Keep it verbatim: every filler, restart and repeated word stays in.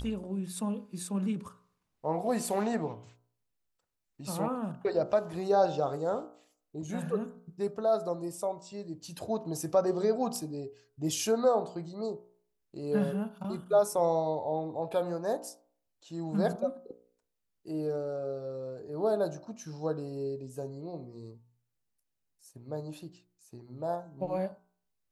dire où ils sont, ils sont libres. En gros, ils sont libres. Ils sont libres, il Ah, n'y a pas de grillage, il n'y a rien. Et juste, toi, tu uhum. te déplaces dans des sentiers, des petites routes, mais c'est pas des vraies routes, c'est des, des chemins, entre guillemets. Et euh, Mhm, tu te ah, déplaces en, en, en camionnette qui est ouverte. mhm. Et, euh, et ouais, là, du coup, tu vois les, les animaux, mais c'est magnifique. C'est magnifique. Ouais.